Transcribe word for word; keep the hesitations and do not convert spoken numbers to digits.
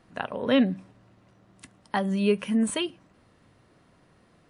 that all in, as you can see.